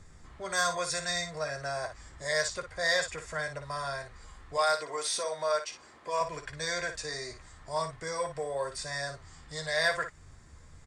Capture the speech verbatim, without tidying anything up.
When I was in England, I asked a pastor friend of mine why there was so much public nudity on billboards and in advertisements.